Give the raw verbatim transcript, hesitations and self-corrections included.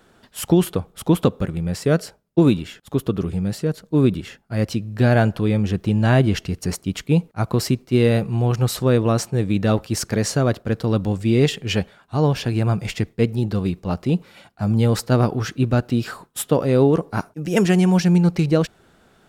Skús to. Skús to prvý mesiac, uvidíš. Skús to druhý mesiac, uvidíš. A ja ti garantujem, že ty nájdeš tie cestičky, ako si tie možno svoje vlastné výdavky skresávať preto, lebo vieš, že haló, však ja mám ešte päť dní do výplaty a mne ostáva už iba tých sto eur a viem, že nemôžem minúť tých ďalších.